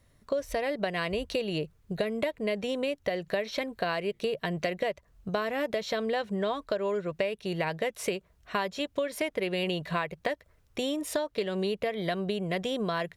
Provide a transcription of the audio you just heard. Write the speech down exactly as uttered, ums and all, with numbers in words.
को सरल बनाने के लिए गंडक नदी में तलकर्षण कार्य के अंतर्गत बारह दशमलव नौ करोड़ रुपए की लागत से हाजीपुर से त्रिवेणी घाट तक तीन सौ किलोमीटर लंबी नदी मार्ग